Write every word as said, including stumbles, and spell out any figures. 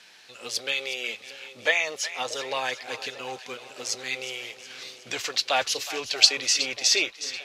as many bands as I like. I can open as many different types of filters, et cetera, et cetera.